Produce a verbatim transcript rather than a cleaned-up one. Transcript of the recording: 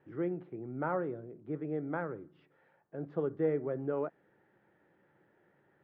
drinking, and marrying, giving in marriage, until a day when Noah